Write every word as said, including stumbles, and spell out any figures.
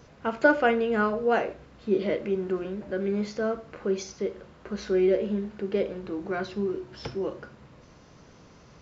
After finding out what he had been doing, the minister persuaded him to get into grassroots work.